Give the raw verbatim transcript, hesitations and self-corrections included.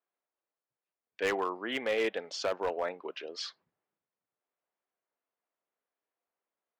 They were remade in several languages.